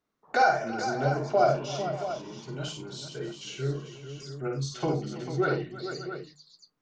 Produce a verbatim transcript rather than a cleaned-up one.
Guy is never quiet. She, the international stage show, sprints Toby and Grace.